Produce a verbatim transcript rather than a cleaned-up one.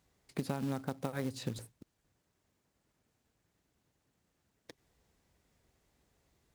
Güzel mülakatlar geçiririz.